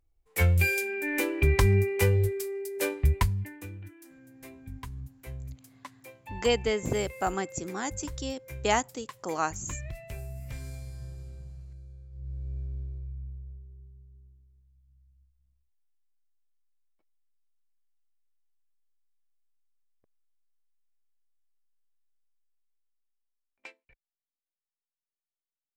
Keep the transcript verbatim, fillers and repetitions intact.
гэ дэ зэ по математике, пятый класс.